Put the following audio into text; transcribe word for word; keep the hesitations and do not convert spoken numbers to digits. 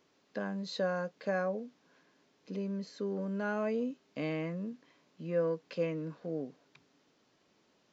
Tan Siak Kew Lim Soo Ngee and Loy Keng Foo